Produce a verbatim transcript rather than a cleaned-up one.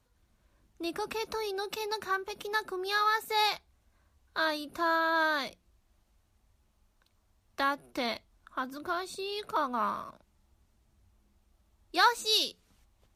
猫系と犬系の完璧な組み合わせ。会いたい。だって、恥ずかしいから。よし